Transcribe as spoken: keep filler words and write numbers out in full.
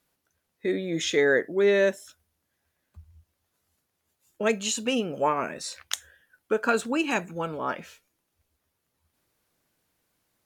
who you share it with. Like just being wise, because we have one life.